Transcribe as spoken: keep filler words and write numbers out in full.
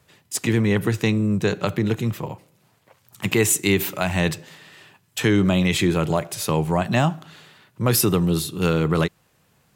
It's given me everything that I've been looking for. I guess if I had two main issues I'd like to solve right now, most of them was, uh, relate